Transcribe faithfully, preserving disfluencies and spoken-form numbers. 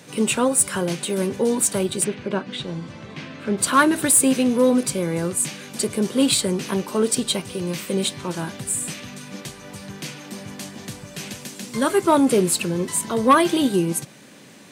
controls colour during all stages of production, from time of receiving raw materials to completion and quality checking of finished products. Lovibond instruments are widely used